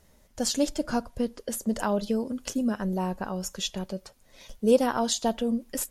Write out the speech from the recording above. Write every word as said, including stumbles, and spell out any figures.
Das schlichte Cockpit ist mit Audio- und Klimaanlage ausgestattet. Lederausstattung ist